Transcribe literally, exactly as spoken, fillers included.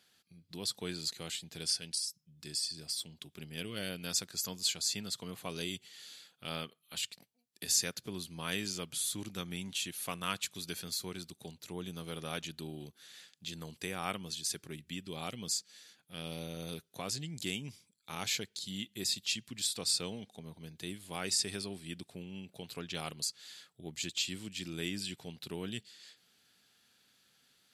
duas coisas que eu acho interessantes desse assunto. O primeiro é nessa questão das chacinas, como eu falei, uh, acho que exceto pelos mais absurdamente fanáticos defensores do controle, na verdade, do, de não ter armas, de ser proibido armas, uh, quase ninguém acha que esse tipo de situação, como eu comentei, vai ser resolvido com um controle de armas. O objetivo de leis de controle